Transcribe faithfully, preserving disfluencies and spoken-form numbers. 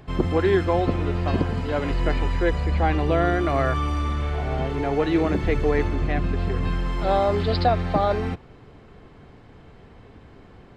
What are your goals for the summer? Do you have any special tricks you're trying to learn, or uh, you know, what do you want to take away from camp this year? Um, just have fun.